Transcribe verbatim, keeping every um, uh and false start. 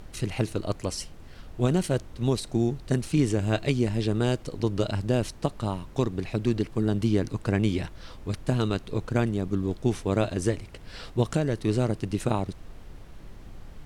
في الحلف الأطلسي، ونفت موسكو تنفيذها أي هجمات ضد أهداف تقع قرب الحدود البولندية الأوكرانية، واتهمت أوكرانيا بالوقوف وراء ذلك. وقالت وزارة الدفاع